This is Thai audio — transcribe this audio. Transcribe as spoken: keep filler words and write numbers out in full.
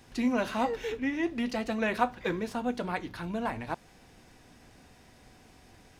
จริงเหรอครับดีดีใจจังเลยครับเออไม่ทราบว่าจะมาอีกครั้งเมื่อไหร่นะครับ